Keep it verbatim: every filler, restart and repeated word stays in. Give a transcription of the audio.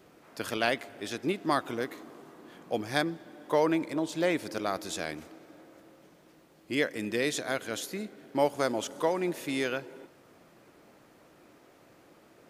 Tegelijk is het niet makkelijk om hem koning in ons leven te laten zijn. Hier in deze Eucharistie mogen we hem als koning vieren